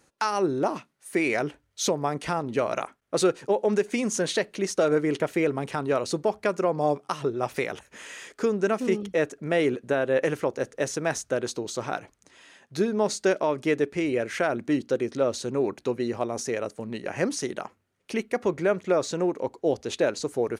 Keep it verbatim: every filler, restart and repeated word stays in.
alla fel som man kan göra. Alltså om det finns en checklista över vilka fel man kan göra så bockade de av alla fel. Kunderna fick mm. ett mail där, eller förlåt, ett sms där det stod så här. Du måste av G D P R-skäl byta ditt lösenord då vi har lanserat vår nya hemsida. Klicka på glömt lösenord och återställ så får du